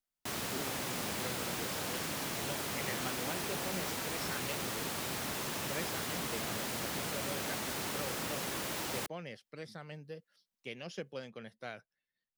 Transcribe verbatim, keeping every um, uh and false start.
En el manual te pone expresamente, expresamente, cuando te pone expresamente que no se pueden conectar